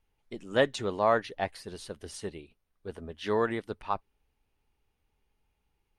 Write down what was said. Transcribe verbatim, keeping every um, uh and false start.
It led to a large exodus of the city, with a majority of the population